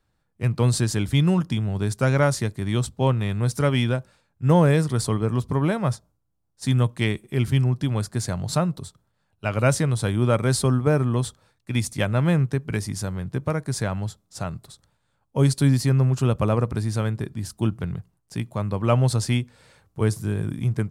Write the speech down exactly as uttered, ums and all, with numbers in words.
Entonces, el fin último de esta gracia que Dios pone en nuestra vida no es resolver los problemas, sino que el fin último es que seamos santos. La gracia nos ayuda a resolverlos cristianamente, precisamente para que seamos santos. Hoy estoy diciendo mucho la palabra precisamente, discúlpenme, ¿sí? Cuando hablamos así, pues de,